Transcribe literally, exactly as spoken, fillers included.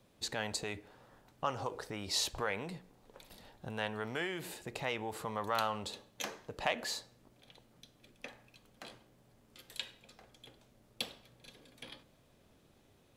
Just going to unhook the spring and then remove the cable from around the pegs.